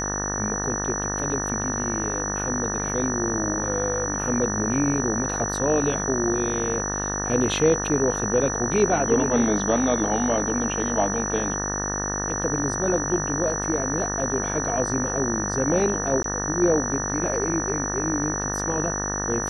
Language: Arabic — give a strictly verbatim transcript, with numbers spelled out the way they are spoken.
اما كنت بتتكلم في جيلي محمد الحلو ومحمد منير ومدحت صالح وهاني شاكر، واخد بالك، وجي بعد دول منهم. بالنسبة لنا اللي هم دول اللي مش هيجي بعدهم تاني. انت بالنسبه لك دول دلوقتي يعني لا دول حاجه عظيمه قوي. زمان او ابويا وجدي لا، ايه ال- ال- ال- اللي انت بتسمعه ده ما ينفعش